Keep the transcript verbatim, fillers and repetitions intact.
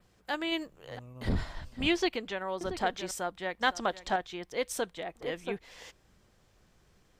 I mean, I music in general is music a touchy subject. Not so much touchy. It's it's subjective. It's you.